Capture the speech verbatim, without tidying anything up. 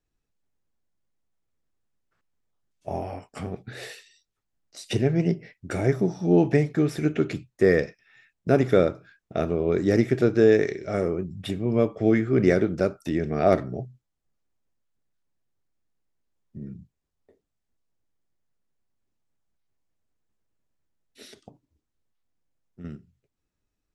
ああ、かちなみに外国語を勉強するときって何かあのやり方であの自分はこういうふうにやるんだっていうのはあるの？うん。うん。